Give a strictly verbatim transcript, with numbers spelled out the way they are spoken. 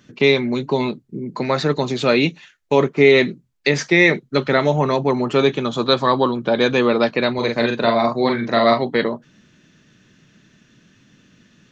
que muy con, ¿cómo ser conciso ahí? Porque es que lo queramos o no, por mucho de que nosotros de forma voluntaria de verdad queramos dejar el trabajo en el trabajo, pero